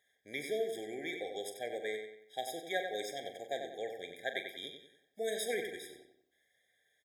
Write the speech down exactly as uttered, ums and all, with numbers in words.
নিজৰ জৰুৰী অৱস্থাৰ বাবে সাঁচতীয়া পইচা নথকা লোকৰ সংখ্যা দেখি মই আচৰিত হৈছোঁ।